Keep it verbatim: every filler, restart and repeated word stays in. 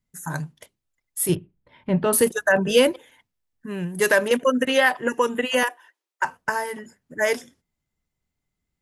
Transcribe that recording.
Elefante. Sí. Entonces yo también, mm, yo también pondría, lo pondría a, a él, a él.